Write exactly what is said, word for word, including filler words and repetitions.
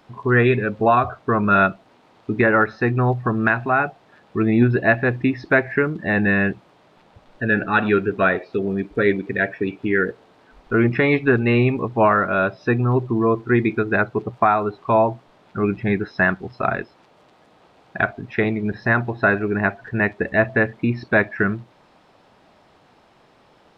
create a block from uh, to get our signal from MATLAB. We're going to use the F F T spectrum and then and an audio device, so when we played we could actually hear it. So we're going to change the name of our uh, signal to row three because that's what the file is called, and we're going to change the sample size. After changing the sample size, we're going to have to connect the F F T spectrum